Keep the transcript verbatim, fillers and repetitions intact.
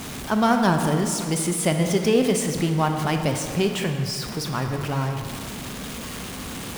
Among others, Missus Senator Davis has been one of my best patrons, was my reply.